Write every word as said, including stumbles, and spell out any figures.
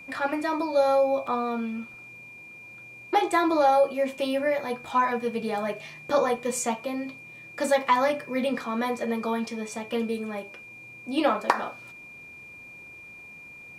Comment down below, um, comment down below your favorite like part of the video, like put like the second, cause like I like reading comments and then going to the second being like, you know what I'm talking about.